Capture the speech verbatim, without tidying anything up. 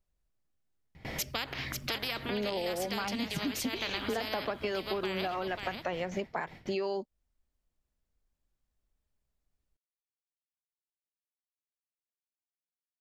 No, imagínate, la tapa quedó por un lado, la pantalla se partió.